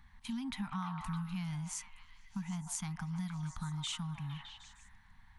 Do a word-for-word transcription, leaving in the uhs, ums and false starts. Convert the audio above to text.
She linked her arm through his. Her head sank a little upon his shoulder.